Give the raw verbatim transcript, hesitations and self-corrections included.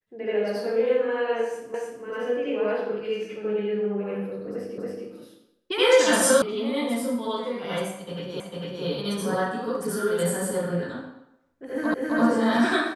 De las familias más, más, más antiguas, porque es que con ellos no mueren los domésticos. Tienes razón, tienen es un bote para este, que, que, que en su ático que solo les hace ruido, ¿no? O sea,